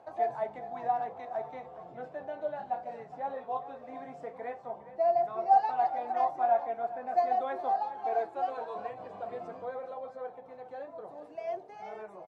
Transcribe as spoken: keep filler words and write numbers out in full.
Hay que cuidar, hay que, hay que, no estén dando la, la credencial, el voto es libre y secreto. No, para que no, para que no estén haciendo eso. Pero esto es lo de los lentes también, ¿se puede ver la bolsa a ver qué tiene aquí adentro? Sus lentes. A verlo.